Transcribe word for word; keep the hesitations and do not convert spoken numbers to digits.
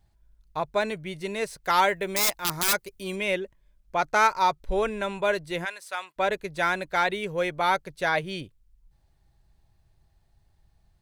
अपन business कार्डमे अहाँक email, पता आ फोन नम्बर जेहन सम्पर्क जानकारी होयबाक चाही।